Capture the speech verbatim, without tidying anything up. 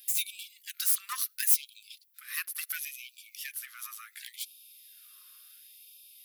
hättest du noch ein bisschen. Hättest nicht präzisieren. Ich hätte es nicht besser sagen können.